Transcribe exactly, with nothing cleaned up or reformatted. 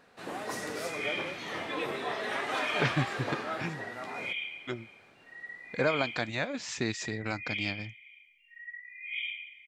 ¿Era Blancanieves? Sí, sí, Blancanieves.